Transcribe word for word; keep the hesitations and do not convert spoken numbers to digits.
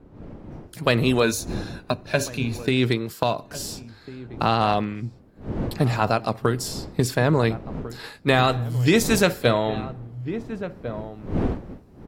when he was a pesky, thieving fox, um, and how that uproots his family. Now, this is a film. This is a film